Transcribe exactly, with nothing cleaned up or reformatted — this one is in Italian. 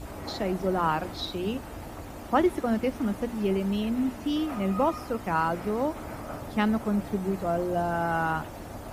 a isolarci, quali secondo te sono stati gli elementi, nel vostro caso, che hanno contribuito al